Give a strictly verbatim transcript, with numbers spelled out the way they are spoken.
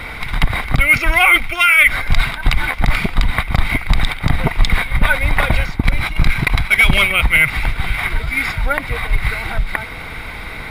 It was the wrong flag! You know what I mean by just sprinting? I got one left, man. If you sprint it, they don't have time.